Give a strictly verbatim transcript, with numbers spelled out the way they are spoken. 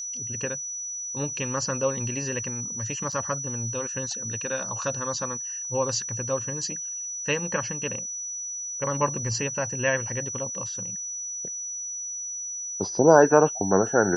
قبل كده، ممكن مثلا الدوري الانجليزي، لكن ما فيش مثلا حد من الدوري الفرنسي قبل كده او خدها مثلا، هو بس كان في الدوري الفرنسي. فهي ممكن عشان كده يعني. كمان برضو الجنسيه بتاعت اللاعب، الحاجات دي كلها بتاثر يعني. بس انا عايز اعرف هما مثلا